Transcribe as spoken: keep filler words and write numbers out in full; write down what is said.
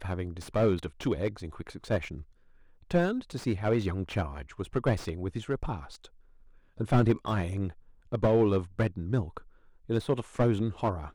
having disposed of two eggs in quick succession, turned to see how his young charge was progressing with his repast, and found him eyeing a bowl of bread and milk in a sort of frozen horror.